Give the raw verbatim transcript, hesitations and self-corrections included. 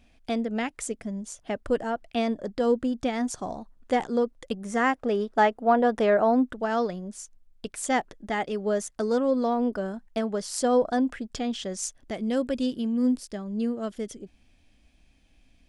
and the Mexicans had put up an adobe dance hall that looked exactly like one of their own dwellings, except that it was a little longer and was so unpretentious that nobody in Moonstone knew of it.